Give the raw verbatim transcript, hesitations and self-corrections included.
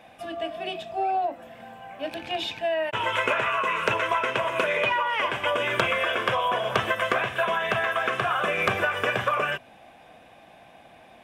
Pojďte chviličku, je to těžké.